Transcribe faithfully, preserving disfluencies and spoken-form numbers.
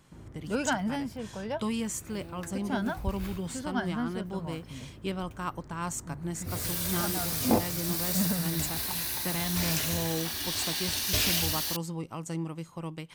Dojka 안산실걸요? To, jestli Alzheimerovu chorobu dostanu já nebo vy, je velká otázka. Dneska jsou známy určité genové sekvence, které mohou v podstatě způsobovat rozvoj Alzheimerovy choroby.